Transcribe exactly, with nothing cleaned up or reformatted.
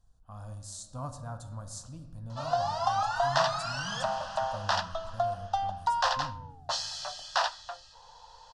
I started out of my sleep in an hour and came out to music to go and play upon his